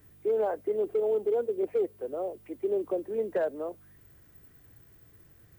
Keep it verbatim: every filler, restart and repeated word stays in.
tiene, una, tiene un tema muy importante que es esto, ¿no? Que tiene un control interno